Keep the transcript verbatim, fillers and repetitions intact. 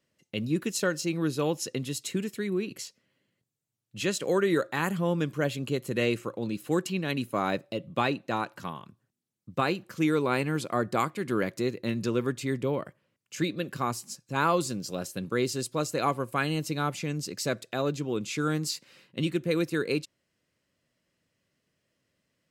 and you could start seeing results in just two to three weeks. Just order your at-home impression kit today for only fourteen ninety-five dollars at Byte dot com. Byte clear liners are doctor-directed and delivered to your door. Treatment costs thousands less than braces, plus they offer financing options, accept eligible insurance, and you could pay with your H...